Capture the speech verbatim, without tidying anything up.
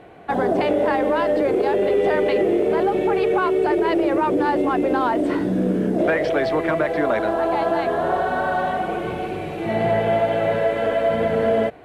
Over a ten K run during the opening ceremony. They look pretty puffed, so maybe a rub nose might be nice. Thanks, Lisa. We'll come back to you later. Okay, thanks.